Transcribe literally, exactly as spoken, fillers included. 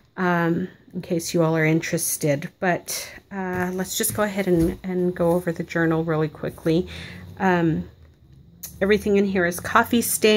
um, in case you all are interested. But uh, let's just go ahead and, and go over the journal really quickly. Um, everything in here is coffee stain.